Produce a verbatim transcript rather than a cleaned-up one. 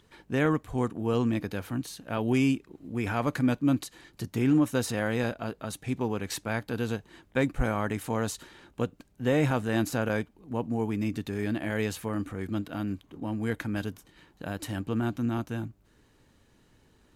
Their report will make a difference. Uh, we we have a commitment to dealing with this area as, as people would expect. It is a big priority for us, but they have then set out what more we need to do in areas for improvement, and when we're committed uh, to implementing that then.